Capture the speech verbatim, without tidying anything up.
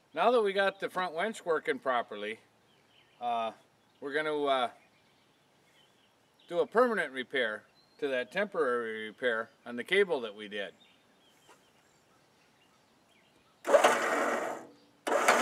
Now that we got the front winch working properly, uh, we're going to uh, do a permanent repair to that temporary repair on the cable that we did.